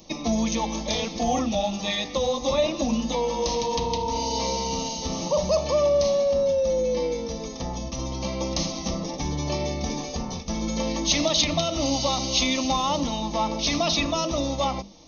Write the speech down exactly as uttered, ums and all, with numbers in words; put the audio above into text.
Tuyo, el pulmón de todo el mundo. Shirma, shirma, nuva, shirma, nuva, shirma, shirma, nuva.